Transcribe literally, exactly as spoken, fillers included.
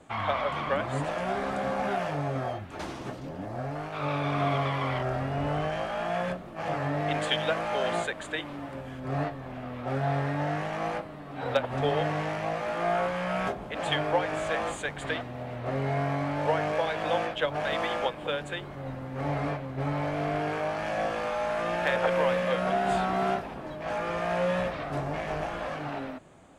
Cut of crest. Into left four sixty. Left four. Into right six sixty. Right five long jump maybe one thirty. Hairpin right opens.